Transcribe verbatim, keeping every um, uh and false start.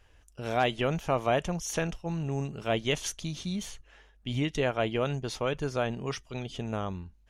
Rajon-Verwaltungszentrum nun Rajewski hieß, behielt der Rajon bis heute seinen ursprünglichen Namen.